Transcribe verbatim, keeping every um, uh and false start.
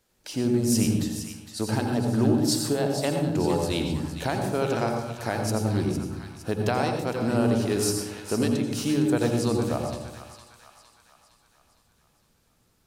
Kilmesit, så kan hij bloedsvuur en doorzien. Kein Förderer, kein Sammeln. Het deed wat nodig is, damit die Kiel wieder gesund wird.